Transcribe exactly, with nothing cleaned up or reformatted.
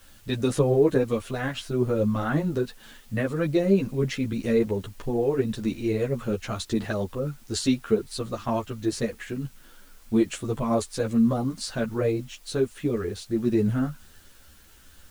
Did the thought ever flash through her mind that never again would she be able to pour into the ear of her trusted helper the secrets of the heart of deception, which for the past seven months had raged so furiously within her?